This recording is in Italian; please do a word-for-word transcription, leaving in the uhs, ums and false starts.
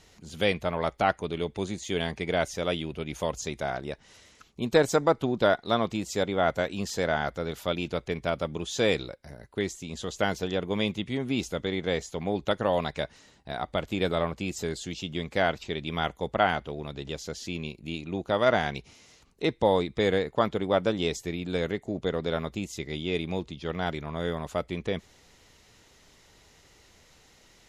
sventano l'attacco delle opposizioni anche grazie all'aiuto di Forza Italia. In terza battuta la notizia arrivata in serata del fallito attentato a Bruxelles. Eh, questi in sostanza gli argomenti più in vista, per il resto molta cronaca, eh, a partire dalla notizia del suicidio in carcere di Marco Prato, uno degli assassini di Luca Varani, e poi per quanto riguarda gli esteri il recupero della notizia che ieri molti giornali non avevano fatto in tempo